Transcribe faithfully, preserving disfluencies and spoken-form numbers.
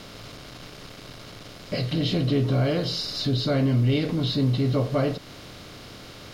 Etliche Details zu seinem Leben sind jedoch weiter